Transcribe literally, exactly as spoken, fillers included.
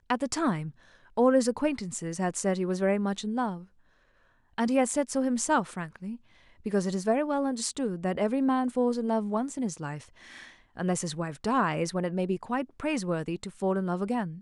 At the time, all his acquaintances had said he was very much in love, and he had said so himself frankly, because it is very well understood that every man falls in love once in his life, unless his wife dies, when it may be quite praiseworthy to fall in love again.